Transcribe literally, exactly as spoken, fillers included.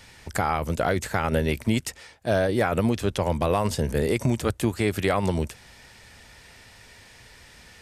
Elke avond uitgaan en ik niet. Uh, ja, dan moeten we toch een balans in vinden. Ik moet wat toegeven, die ander moet.